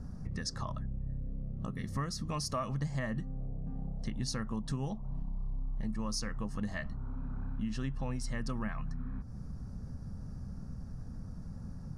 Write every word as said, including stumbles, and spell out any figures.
with this color. Okay, first we're going to start with the head. Take your circle tool and draw a circle for the head. Usually ponies' heads are round.